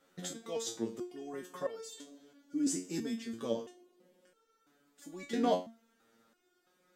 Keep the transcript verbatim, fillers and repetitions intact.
to the gospel of the glory of Christ, who is the image of God. For we do not